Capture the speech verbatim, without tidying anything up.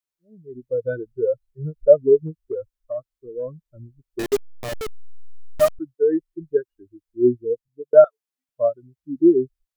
Animated by that address, Anna Pavlovna's guest talked for a long time of the state of the fire, and offered various conjectures as to the result of the battle to be fought in a few days